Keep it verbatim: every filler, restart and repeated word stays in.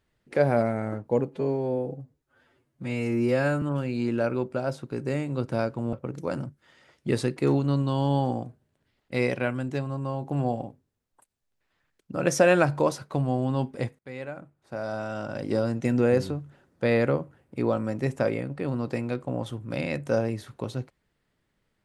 A corto, mediano y largo plazo que tengo, estaba como, porque bueno, yo sé que uno no, eh, realmente uno no como, no le salen las cosas como uno espera, o sea, yo entiendo Mm. eso, pero igualmente está bien que uno tenga como sus metas y sus cosas